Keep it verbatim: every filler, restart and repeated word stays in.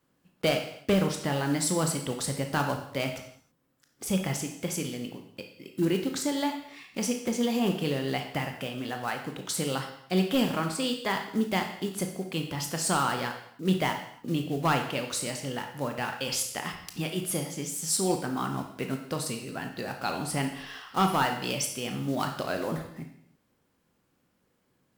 te perustella ne suositukset ja tavoitteet sekä sitten sille niin kuin yritykselle ja sitten sille henkilölle tärkeimmillä vaikutuksilla. Eli kerron siitä, mitä itse kukin tästä saa ja mitä niin kuin vaikeuksia sillä voidaan estää. Ja itse asiassa sulta mä oon oppinut tosi hyvän työkalun, sen avainviestien muotoilun.